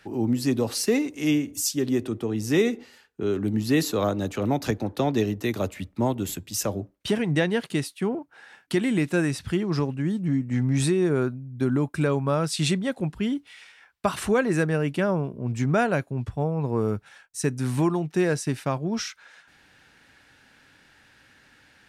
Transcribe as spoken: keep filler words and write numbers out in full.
au musée d'Orsay. Et si elle y est autorisée, euh, le musée sera naturellement très content d'hériter gratuitement de ce Pissarro. Pierre, une dernière question. Quel est l'état d'esprit aujourd'hui du, du musée de l'Oklahoma ? Si j'ai bien compris, parfois les Américains ont, ont du mal à comprendre cette volonté assez farouche